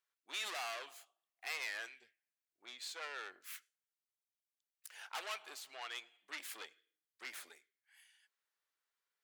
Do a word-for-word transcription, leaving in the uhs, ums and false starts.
we love, and we serve. I want this morning, briefly, briefly,